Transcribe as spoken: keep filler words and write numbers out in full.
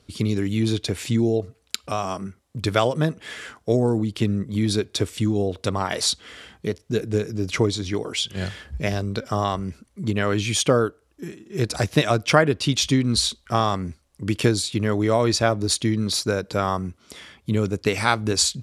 We can either use it to fuel um, development, or we can use it to fuel demise. It the the, the choice is yours. Yeah. And um, you know, as you start, it's I think I try to teach students um, because you know we always have the students that um, you know that they have this